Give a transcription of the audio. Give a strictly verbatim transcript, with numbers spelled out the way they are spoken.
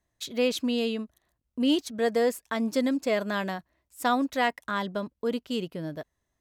രേഷ്മിയയും meet brothers അഞ്ജനും ചേർന്നാണ് sound track album ഒരുക്കിയിരിക്കുന്നത്.